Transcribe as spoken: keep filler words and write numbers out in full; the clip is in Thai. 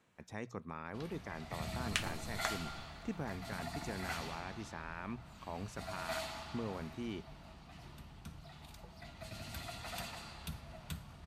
ใช้กฎหมายว่าด้วยการต่อต้านการแทรกซึมที่ผ่านการพิจารณาวาระที่สามของสภาเมื่อวันที่